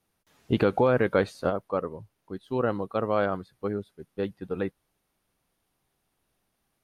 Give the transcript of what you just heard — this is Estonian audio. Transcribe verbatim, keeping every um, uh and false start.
Iga koer ja kass ajab karvu, kuid suurema karvaajamise põhjus võib peituda leit-